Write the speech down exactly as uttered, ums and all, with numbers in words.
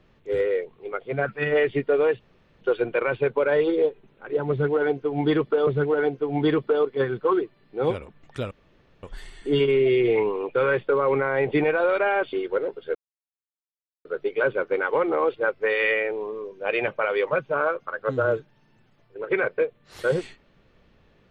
Que imagínate si todo esto se enterrase por ahí, haríamos seguramente un virus peor, seguramente un virus peor que el COVID, ¿no? Claro, claro. Y todo esto va a una incineradora y, bueno, pues se recicla, se hacen abonos, se hacen harinas para biomasa, para cosas... Mm. Imagínate, ¿sabes?